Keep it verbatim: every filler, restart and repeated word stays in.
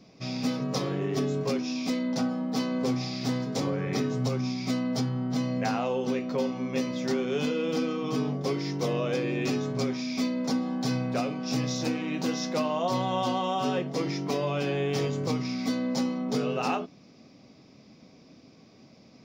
Boys push, push, boys push. Now we're coming through. Push, boys push. Don't you see the sky? Push, boys push. We'll have